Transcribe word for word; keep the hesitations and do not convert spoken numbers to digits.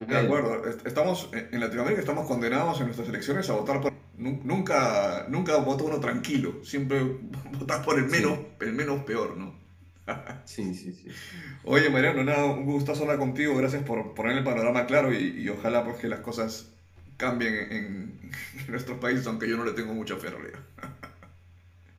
De Él. acuerdo, Est- estamos en Latinoamérica estamos condenados en nuestras elecciones a votar por... nu- Nunca, nunca vota uno tranquilo, siempre votas por el menos, Sí, el menos peor, ¿no? sí, sí, sí. Oye, Mariano, nada, un gustazo hablar contigo, gracias por poner el panorama claro y, y ojalá pues que las cosas cambien en, en nuestros países, aunque yo no le tengo mucha fe en realidad.